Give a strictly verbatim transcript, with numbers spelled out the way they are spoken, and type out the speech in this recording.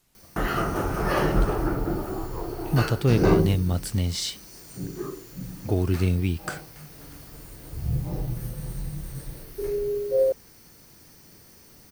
まあ例えば年末年始、ゴールデンウィーク、